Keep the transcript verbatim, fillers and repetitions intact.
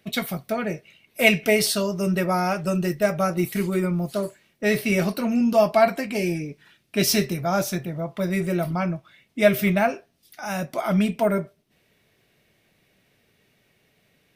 muchos factores. El peso, donde va, donde va distribuido el motor. Es decir, es otro mundo aparte que, que se te va, se te va, puede ir de las manos. Y al final, a, a mí por...